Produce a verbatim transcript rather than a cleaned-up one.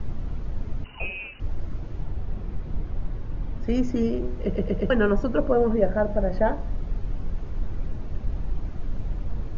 Sí, sí. Bueno, nosotros podemos viajar para allá